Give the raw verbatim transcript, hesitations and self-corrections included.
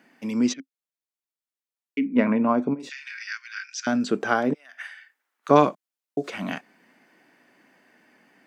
อันนี้ไม่ใช่ อย่างน้อย ๆ ก็ไม่ใช่ในระยะเวลาอันสั้น สุดท้ายเนี่ย ก็คู่แข่งอะ